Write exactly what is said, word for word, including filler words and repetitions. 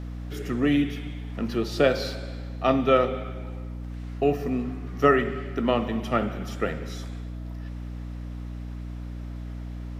to read and to assess under often very demanding time constraints.